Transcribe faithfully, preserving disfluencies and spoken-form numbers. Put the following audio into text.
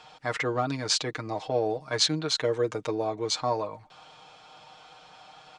After running a stick in the hole, I soon discovered that the log was hollow.